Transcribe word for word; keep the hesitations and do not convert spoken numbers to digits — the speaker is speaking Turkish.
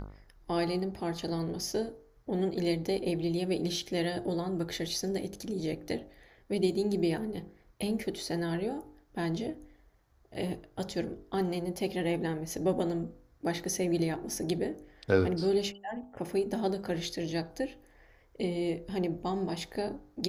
Ailenin parçalanması onun ileride evliliğe ve ilişkilere olan bakış açısını da etkileyecektir. Ve dediğin gibi yani en kötü senaryo bence e, atıyorum annenin tekrar evlenmesi, babanın başka sevgili yapması gibi. Hani Evet. böyle şeyler kafayı daha da karıştıracaktır. E, hani bambaşka